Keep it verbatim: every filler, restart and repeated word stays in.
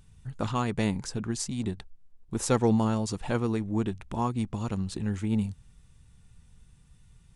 the high banks had receded, with several miles of heavily wooded, boggy bottoms intervening.